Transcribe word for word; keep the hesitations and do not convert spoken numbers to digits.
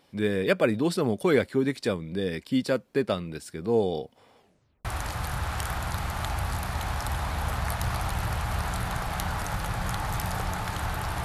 でやっぱりどうしても声が聞こえてきちゃうんで聞いちゃってたんですけど、